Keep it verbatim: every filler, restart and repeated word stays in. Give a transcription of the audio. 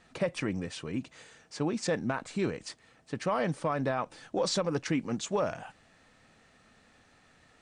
Kettering this week, so we sent Matt Hewitt to try and find out what some of the treatments were.